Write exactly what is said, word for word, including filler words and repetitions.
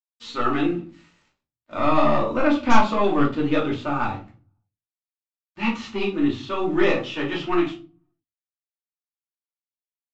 sermon, uh, let us pass over to the other side. That statement is so rich. I just want to